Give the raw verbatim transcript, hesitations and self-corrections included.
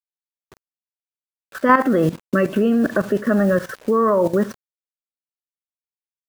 Sadly, my dream of becoming a squirrel whispered